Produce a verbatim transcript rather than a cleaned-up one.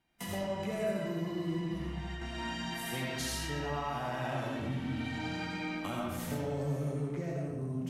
Forget who thinks that I'm unforgettable.